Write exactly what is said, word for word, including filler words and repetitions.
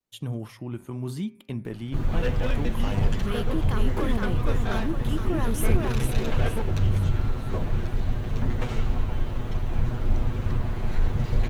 Hochschule für Musik in Berlin bei Otto Preyer.